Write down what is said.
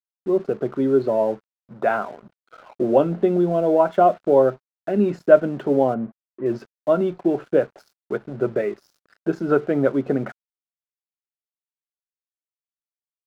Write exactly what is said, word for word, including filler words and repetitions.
will typically resolve down. One thing we want to watch out for any seven to one is unequal fifths with the base. This is a thing that we can encounter